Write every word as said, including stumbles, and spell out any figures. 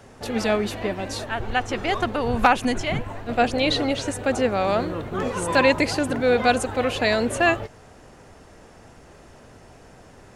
udział i śpiewać. A dla Ciebie to był ważny dzień? Ważniejszy niż się spodziewałam. Historie tych sióstr były bardzo poruszające.